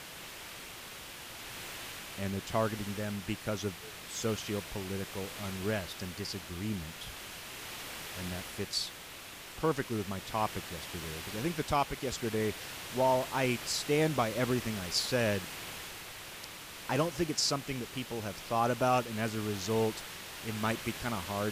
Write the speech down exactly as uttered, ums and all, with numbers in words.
And they're targeting them because of socio-political unrest and disagreement. And that fits perfectly with my topic yesterday. Because I think the topic yesterday, while I stand by everything I said, I don't think it's something that people have thought about, and as a result, it might be kind of hard